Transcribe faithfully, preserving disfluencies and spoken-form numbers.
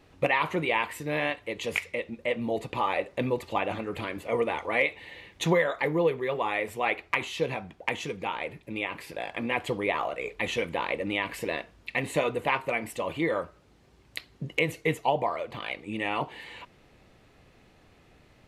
But after the accident, it just, it, it multiplied, it multiplied a hundred times over that, right? To where I really realized, like, I should have, I should have died in the accident. And that's a reality. I should have died in the accident. And so the fact that I'm still here, it's, it's all borrowed time, you know?